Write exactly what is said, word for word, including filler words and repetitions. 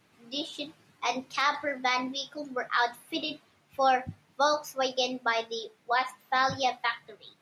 Edition and camper van vehicles were outfitted for Volkswagen by the Westfalia factory.